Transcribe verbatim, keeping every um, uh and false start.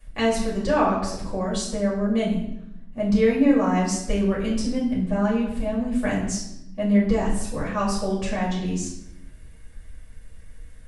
As for the dogs, of course, there were many, and during their lives they were intimate and valued family friends, and their deaths were household tragedies.